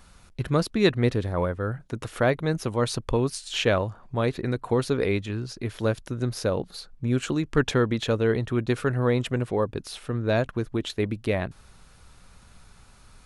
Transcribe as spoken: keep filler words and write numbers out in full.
It must be admitted, however, that the fragments of our supposed shell might, in the course of ages, if left to themselves, mutually perturb each other into a different arrangement of orbits from that with which they began.